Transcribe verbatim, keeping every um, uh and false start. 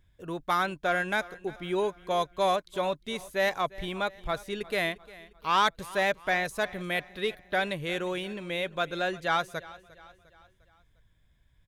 रूपान्तरणक उपयोग कऽ कऽ चौंतीस सए अफीमक फसिलकेँ आठ सए पैंसठ मेट्रिक टन हेरोइनमे बदलल जा सकैत अछि।